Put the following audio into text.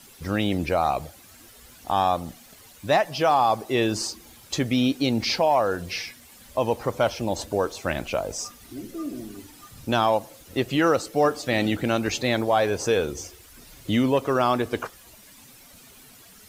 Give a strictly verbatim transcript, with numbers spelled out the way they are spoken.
dream job. Um, that job is to be in charge of a professional sports franchise. Ooh. Now, if you're a sports fan, you can understand why this is. You look around at the